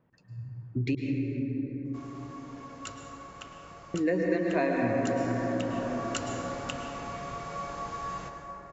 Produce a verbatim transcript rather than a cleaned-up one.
Deep in less than five minutes.